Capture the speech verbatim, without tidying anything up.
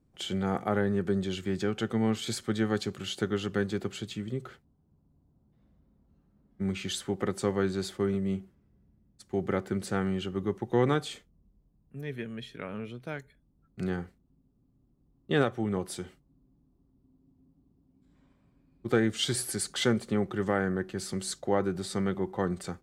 Czy na arenie będziesz wiedział, czego możesz się spodziewać, oprócz tego, że będzie to przeciwnik? Musisz współpracować ze swoimi współbratymcami, żeby go pokonać? Nie wiem, myślałem, że tak. Nie. Nie na północy. Tutaj wszyscy skrzętnie ukrywają, jakie są składy do samego końca.